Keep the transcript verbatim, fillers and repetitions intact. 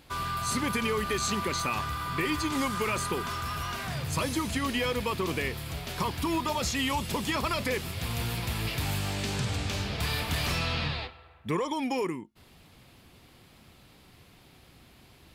全てにおいて進化したレイジングブラスト。最上級リアルバトルで格闘魂を解き放て。ドラゴンボール